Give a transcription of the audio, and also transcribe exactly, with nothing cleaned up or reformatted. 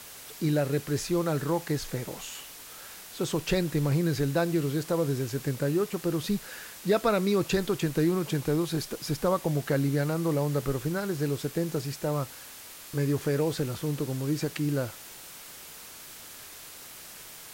y la represión al rock es feroz. Eso es ochenta, imagínense, el Dangerous ya estaba desde el setenta y ocho, pero sí, ya para mí ochenta, ochenta y uno, ochenta y dos se, está, se estaba como que alivianando la onda, pero finales de los setenta sí estaba medio feroz el asunto, como dice aquí la,